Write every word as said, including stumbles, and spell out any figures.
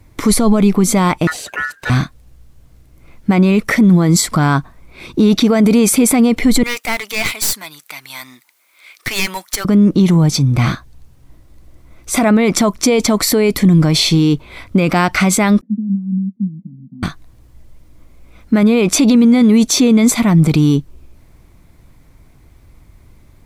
부숴버리고자 애쓰다. 만일 큰 원수가 이 기관들이 세상의 표준을 따르게 할 수만 있다면 그의 목적은 이루어진다. 사람을 적재적소에 두는 것이 내가 가장 만일 책임 있는 위치에 있는 사람들이